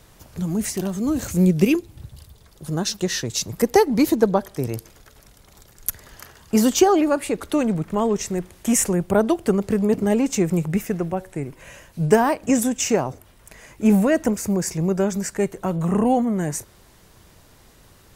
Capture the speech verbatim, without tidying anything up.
но мы все равно их внедрим в наш кишечник. Итак, бифидобактерии. Изучал ли вообще кто-нибудь молочные кислые продукты на предмет наличия в них бифидобактерий? Да, изучал. И в этом смысле мы должны сказать огромное